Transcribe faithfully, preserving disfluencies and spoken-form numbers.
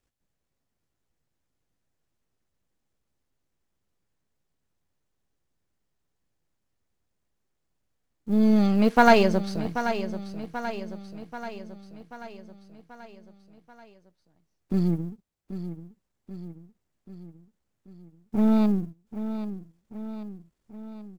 Hum, me fala aí as opções. Me fala aí as opções. Me fala aí as opções. Me fala aí as opções. Me fala aí as opções. Me fala aí as opções. Me fala aí as opções. Uhum. Uhum. Uhum. Uhum. Uhum. Hum. Hum. Hum. Hum.